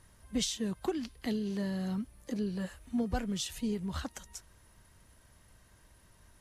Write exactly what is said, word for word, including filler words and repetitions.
باش كل المبرمج في المخطط